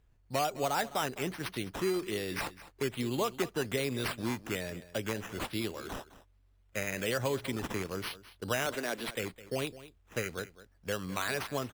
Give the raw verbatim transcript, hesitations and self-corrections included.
But what I find interesting, too, is if you look at their game this weekend against the Steelers, and they are hosting the Steelers, the Browns are now just a point favorite. They're minus one